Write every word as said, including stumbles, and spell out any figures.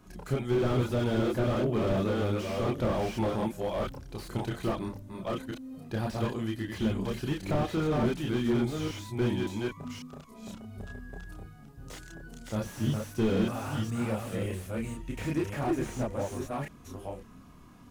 Könnten wir damit seine Garderobe da, seine Schrank da aufmachen vor Ort? Das könnte klappen. Der hatte doch irgendwie geklemmt. Kreditkarte mit Williams Schnitt. Das siehste. Ah, mega fail. Die Kreditkarte ist knapp aus.